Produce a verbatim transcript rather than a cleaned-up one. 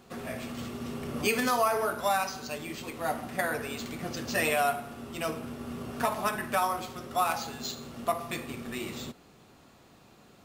Even though I wear glasses, I usually grab a pair of these because it's a, uh, you know, a couple hundred dollars for the glasses, buck fifty for these.